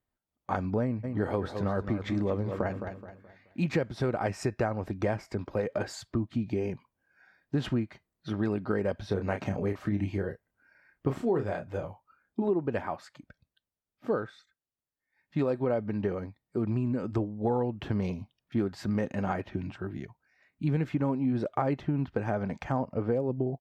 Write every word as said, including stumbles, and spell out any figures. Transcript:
I'm Blaine, your host and R P G-loving friend. Each episode, I sit down with a guest and play a spooky game. This week is a really great episode, and I can't wait for you to hear it. Before that, though, a little bit of housekeeping. First, if you like what I've been doing, it would mean the world to me if you would submit an iTunes review. Even if you don't use iTunes but have an account available,